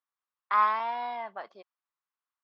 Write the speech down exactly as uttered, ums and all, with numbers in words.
À, vậy thì